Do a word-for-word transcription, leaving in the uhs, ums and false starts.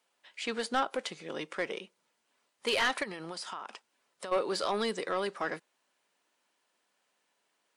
She was not particularly pretty. The afternoon was hot, though it was only the early part of